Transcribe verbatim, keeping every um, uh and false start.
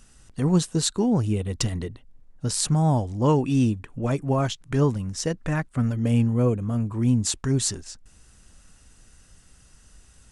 There was the school he had attended, a small, low-eaved, whitewashed building set back from the main road among green spruces.